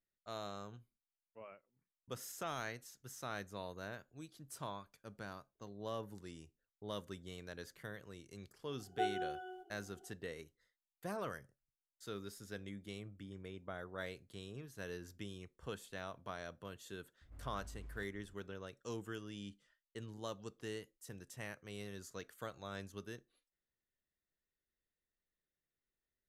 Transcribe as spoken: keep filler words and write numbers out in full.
Um, what? Besides, besides all that, we can talk about the lovely, lovely game that is currently in closed beta as of today, Valorant. So this is a new game being made by Riot Games that is being pushed out by a bunch of content creators where they're like overly in love with it. Tim the Tap Man is like front lines with it.